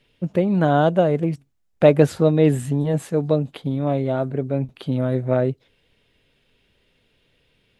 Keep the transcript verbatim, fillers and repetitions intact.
Não tem nada, ele pega sua mesinha, seu banquinho, aí abre o banquinho, aí vai.